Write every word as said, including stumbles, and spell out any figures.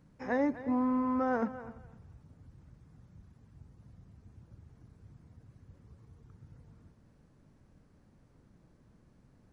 حكمة